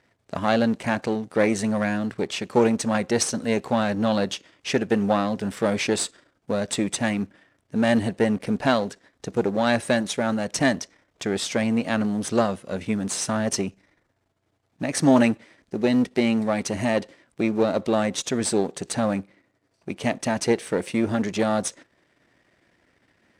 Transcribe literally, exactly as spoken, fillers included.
the Highland cattle grazing around, which according to my distantly acquired knowledge should have been wild and ferocious, were too tame. The men had been compelled to put a wire fence round their tent to restrain the animals' love of human society. Next morning, the wind being right ahead, we were obliged to resort to towing. We kept at it for a few hundred yards,